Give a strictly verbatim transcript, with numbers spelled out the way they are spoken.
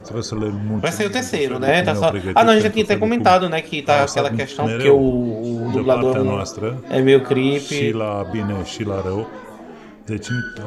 Vai ser, vai ser o terceiro, né? Tá só... Ah, não, a gente já tinha até comentado, né? Que tá aquela questão que o, o dublador é meio creepy.